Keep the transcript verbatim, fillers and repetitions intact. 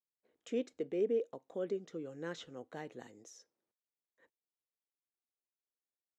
Treat the baby according to your national guidelines.